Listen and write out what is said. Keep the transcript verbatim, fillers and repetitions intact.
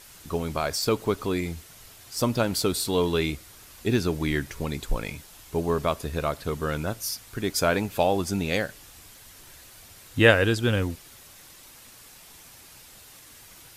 going by so quickly, sometimes so slowly. It is a weird twenty twenty, but we're about to hit October, and that's pretty exciting. Fall is in the air. Yeah, it has been a